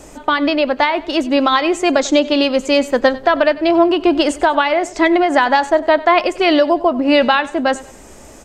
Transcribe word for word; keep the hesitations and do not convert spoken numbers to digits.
पांडे ने बताया कि इस बीमारी से बचने के लिए विशेष सतर्कता बरतनी होगी, क्योंकि इसका वायरस ठंड में ज्यादा असर करता है, इसलिए लोगों को भीड़ भाड़ से बच